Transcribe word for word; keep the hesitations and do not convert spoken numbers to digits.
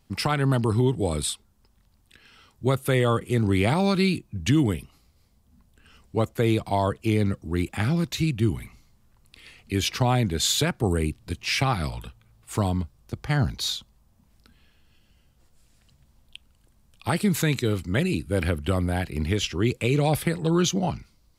I'm trying to remember who it was. What they are in reality doing, what they are in reality doing is trying to separate the child from the parents. I can think of many that have done that in history. Adolf Hitler is one.